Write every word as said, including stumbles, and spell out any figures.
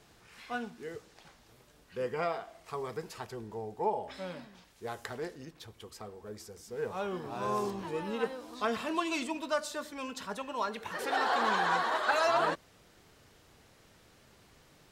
아니. 내가 타고 가던 자전거고 네. 약간의 이 접촉사고가 있었어요. 아유, 아유 웬일이야. 아니 할머니가 이 정도 다치셨으면 자전거는 완전 박살이 났겠네요.